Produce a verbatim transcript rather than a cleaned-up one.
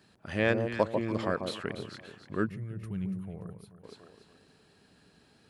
A hand plucking the harp strings, merging their twinning chords.